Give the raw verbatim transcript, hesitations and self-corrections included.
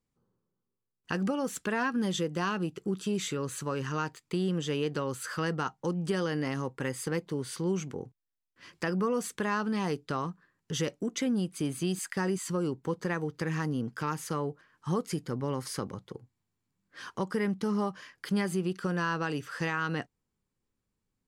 Ak bolo správne, že Dávid utíšil svoj hlad tým, že jedol z chleba oddeleného pre svätú službu, tak bolo správne aj to, že učeníci získali svoju potravu trhaním klasov, hoci to bolo v sobotu. Okrem toho, kňazi vykonávali v chráme